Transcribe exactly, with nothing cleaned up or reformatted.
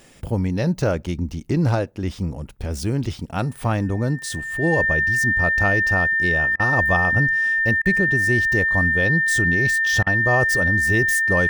Prominenter gegen die inhaltlichen und persönlichen Anfeindungen zuvor bei diesem Parteitag eher rar waren, entwickelte sich der Konvent zunächst scheinbar zu einem selbstläufigen